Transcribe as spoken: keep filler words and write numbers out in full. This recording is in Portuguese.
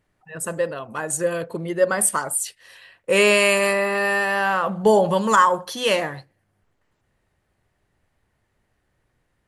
Não ia saber não, mas a comida é mais fácil. É, Bom, vamos lá. O que é?